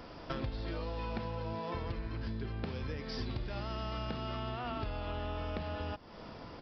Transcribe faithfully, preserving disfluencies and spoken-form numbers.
Te puede excitar.